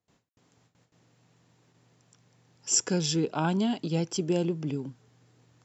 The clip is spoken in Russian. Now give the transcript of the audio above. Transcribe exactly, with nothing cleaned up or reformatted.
скажи аня я тебя люблю